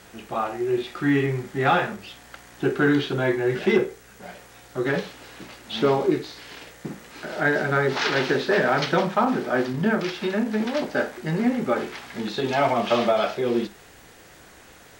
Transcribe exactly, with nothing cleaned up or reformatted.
his body that's creating the ions that produce the magnetic right. field. Right. Okay? So it's, I, and I, like I say, I'm dumbfounded. I've never seen anything like that in anybody. And you see now when I'm talking about, I feel these